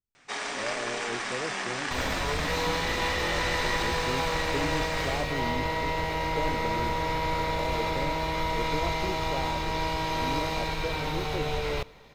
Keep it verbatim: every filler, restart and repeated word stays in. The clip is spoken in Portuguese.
É, é interessante. Eu tenho aplicado isso também. Eu tenho, eu tenho aplicado minha, as ferramentas